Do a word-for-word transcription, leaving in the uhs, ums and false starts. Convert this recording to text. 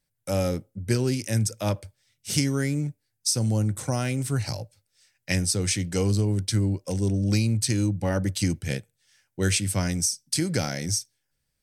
uh, Billy ends up hearing someone crying for help. And so she goes over to a little lean-to barbecue pit where she finds two guys